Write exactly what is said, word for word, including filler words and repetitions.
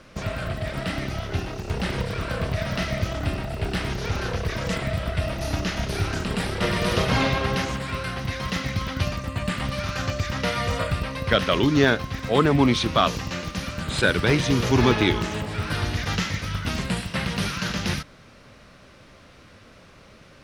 Catalunya, Ona Municipal. Serveis informatius.